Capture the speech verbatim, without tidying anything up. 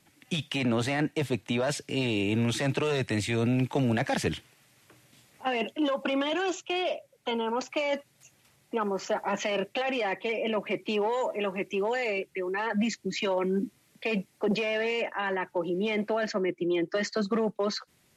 y que no sean efectivas eh, en un centro de detención como una cárcel? A ver, lo primero es que tenemos que, digamos, hacer claridad que el objetivo, el objetivo de, de una discusión que lleve al acogimiento, al sometimiento de estos grupos